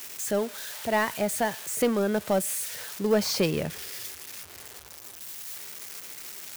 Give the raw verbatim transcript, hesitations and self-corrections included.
são para essa semana pós lua cheia.